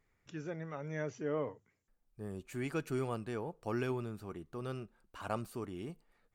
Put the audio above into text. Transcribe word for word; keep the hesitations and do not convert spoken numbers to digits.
기자님 안녕하세요. 네, 주위가 조용한데요. 벌레 우는 소리 또는 바람 소리,